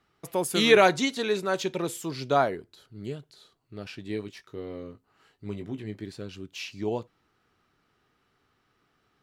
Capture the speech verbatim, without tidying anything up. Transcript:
остался... И родители, значит, рассуждают. Нет, наша девочка, мы не будем ей пересаживать чьё-то.